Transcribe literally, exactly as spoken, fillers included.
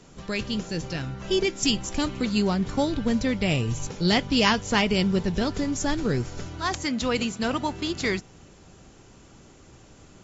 braking system. Heated seats comfort you on cold winter days. Let the outside in with a built-in sunroof. Plus, enjoy these notable features: